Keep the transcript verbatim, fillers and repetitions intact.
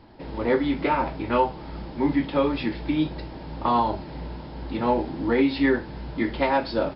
Whatever you've got, you know, move your toes, your feet, um, you know, raise your, your calves up.